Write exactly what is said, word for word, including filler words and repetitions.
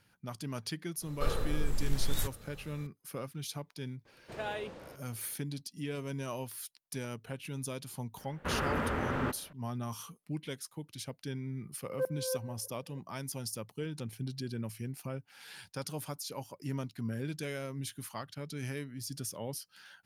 nach dem Artikel zum Beispiel, den ich jetzt auf Patreon veröffentlicht habe, den äh, findet ihr, wenn ihr auf der Patreon-Seite von Kronk schaut und mal nach Bootlegs guckt. Ich habe den veröffentlicht, sag mal das Datum, einundzwanzigster April, dann findet ihr den auf jeden Fall. Darauf hat sich auch jemand gemeldet, der mich gefragt hatte, hey, wie sieht das aus?